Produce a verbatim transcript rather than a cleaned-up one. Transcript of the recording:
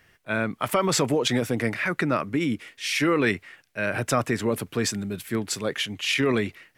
Um, I found myself watching it thinking, how can that be? Surely uh, Hatate's worth a place in the midfield selection. Surely